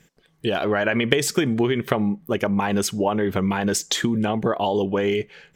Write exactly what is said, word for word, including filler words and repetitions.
Yeah, right. I mean, basically moving from like a minus one or even minus two number all the way